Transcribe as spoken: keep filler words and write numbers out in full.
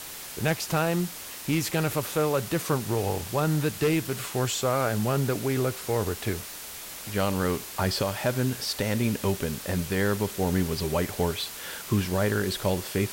The next time, he's going to fulfill a different role, one that David foresaw and one that we look forward to. John wrote, I saw heaven standing open, and there before me was a white horse, whose rider is called Faithful